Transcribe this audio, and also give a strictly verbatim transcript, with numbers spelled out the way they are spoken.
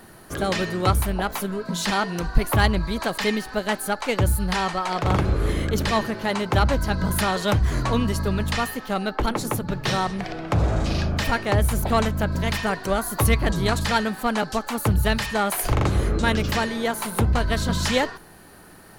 Ich glaube, du hast einen absoluten Schaden und pickst einen Beat, auf dem ich bereits abgerissen habe, aber ich brauche keine Double-Time-Passage, um dich dummen Spastika mit Punches zu begraben. Fucker, es ist Call-It-Up-Drecksack, du hast so circa die Ausstrahlung von der Bockwurst im Senfglas. Meine Quali hast du super recherchiert?